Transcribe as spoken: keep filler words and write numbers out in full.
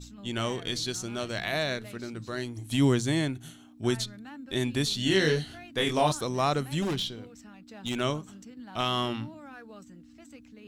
You know, it's just another ad for them to bring viewers in, which in this year, they lost a lot of viewership, you know. Um,